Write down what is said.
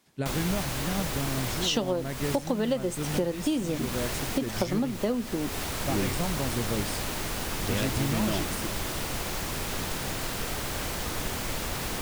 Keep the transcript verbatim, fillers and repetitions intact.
La rumeur vient d'un jour dans un magazine qui m'a demandé si je devais accepter le jury, par exemple dans The Voice. J'ai dit non, j'ai accepté.